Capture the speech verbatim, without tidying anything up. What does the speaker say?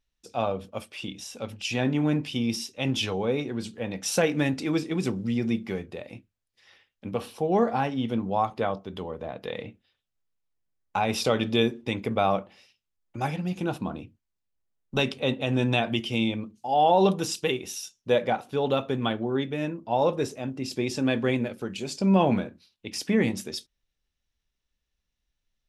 of of peace, of genuine peace and joy. It was an excitement. It was it was a really good day. And before I even walked out the door that day, I started to think about, am I going to make enough money? Like, and, and then that became all of the space that got filled up in my worry bin, all of this empty space in my brain that for just a moment experienced this